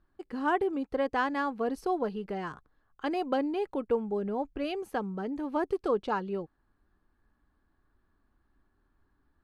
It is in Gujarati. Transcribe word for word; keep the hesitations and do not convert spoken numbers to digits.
ગાઢ મિત્રતાના વરસો વહી ગયા અને બંને કુટુંબોનો પ્રેમસંબંધ વધતો ચાલ્યો.